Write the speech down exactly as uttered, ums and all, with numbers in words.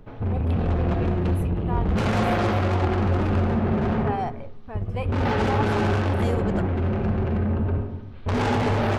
ممكن يكون الفريكونسي بتاع فتلاقي ايوه بالضبط.